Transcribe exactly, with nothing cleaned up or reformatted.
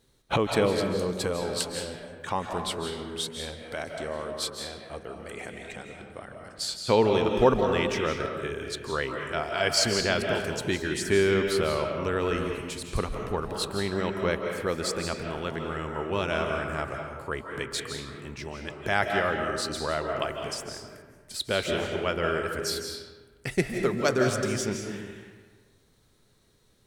hotels and motels and conference rooms and backyards and other mayhemy kind of environments. Totally. The portable nature of it is great. Uh, I assume it has built-in speakers too, so literally you can just put up a portable screen real quick, throw this thing up in the living room or whatever, and have a great big screen enjoyment. Backyard use is where I would like this thing, especially with the weather. If it's if the weather's decent,